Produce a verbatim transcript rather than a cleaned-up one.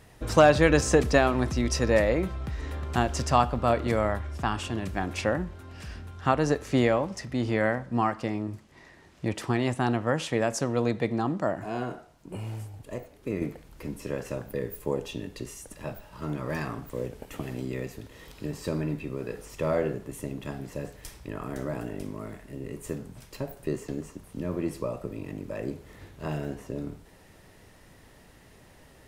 Pleasure to sit down with you today uh, to talk about your fashion adventure. How does it feel to be here marking your twentieth anniversary? That's a really big number. Uh, I think we consider ourselves very fortunate to have hung around for twenty years. When, you know, so many people that started at the same time as us, you know, aren't around anymore. And it's a tough business. Nobody's welcoming anybody. Uh, so